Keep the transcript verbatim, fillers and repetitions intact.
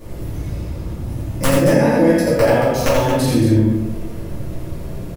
And then I went about trying to